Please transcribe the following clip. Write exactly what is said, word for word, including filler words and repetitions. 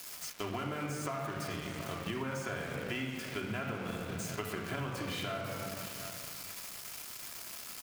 The women's soccer team of U S A beat the Netherlands with a penalty shot.